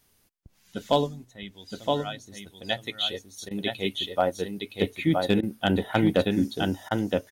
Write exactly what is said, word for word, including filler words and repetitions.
The following table summarizes the phonetic shifts indicated by the Dakuten and Handaputen and Handaputen.